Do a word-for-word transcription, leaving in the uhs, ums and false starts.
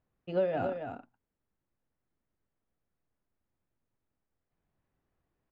一个人。